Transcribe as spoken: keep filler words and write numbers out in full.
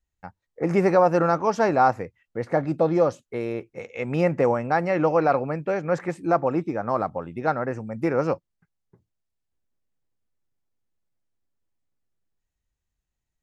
Él dice que va a hacer una cosa y la hace. Pero es que aquí todo Dios eh, eh, miente o engaña y luego el argumento es, no es que es la política, no, la política no, eres un mentiroso.